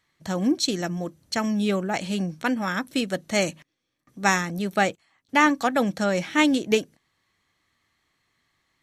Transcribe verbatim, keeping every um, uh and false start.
thống chỉ là một trong nhiều loại hình văn hóa phi vật thể. Và như vậy, đang có đồng thời hai nghị định